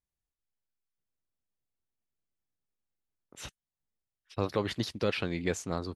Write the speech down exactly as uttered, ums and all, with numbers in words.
Das hast du, glaube ich, nicht in Deutschland gegessen. Also